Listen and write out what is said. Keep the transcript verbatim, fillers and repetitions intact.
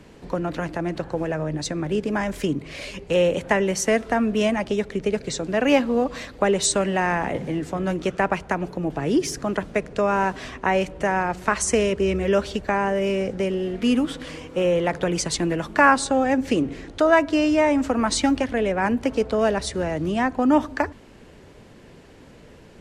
con otros estamentos como la Gobernación Marítima, en fin, eh, establecer también aquellos criterios que son de riesgo, cuáles son, la, en el fondo, en qué etapa estamos como país con respecto a, a esta fase epidemiológica de, del virus, eh, la actualización de los casos, en fin, toda aquella información que es relevante que toda la ciudadanía conozca.